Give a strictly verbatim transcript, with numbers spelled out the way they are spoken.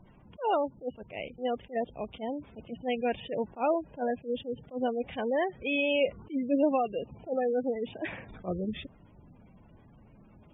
O, jest okej. Okay. Nie otwierać okien. Jak jest najgorszy upał, toalety muszą być pozamykane i pić dużo wody. To najważniejsze. Zgadzam się.